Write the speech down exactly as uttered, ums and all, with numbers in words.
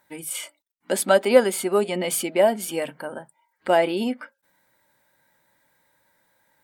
Посмотрела сегодня на себя в зеркало. Парик.